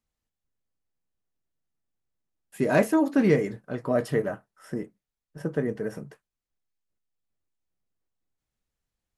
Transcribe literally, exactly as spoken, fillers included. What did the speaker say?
Sí, a ese me gustaría ir, al Coachella. Sí, eso estaría interesante.